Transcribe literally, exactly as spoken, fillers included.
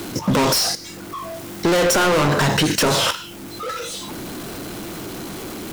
but later on I picked up.